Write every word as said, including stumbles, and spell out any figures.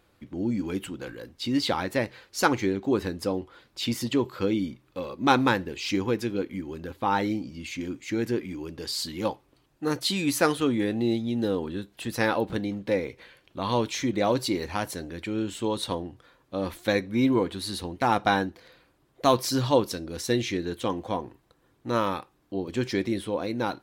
母语为主的人，其实小孩在上学的过程中，其实就可以呃慢慢的学会这个语文的发音，以及学学会这个语文的使用。那基于上述原因呢，我就去参加 Opening Day， 然后去了解它整个就是说从呃 Fact Zero 就是从大班到之后整个升学的状况。那我就决定说，哎，那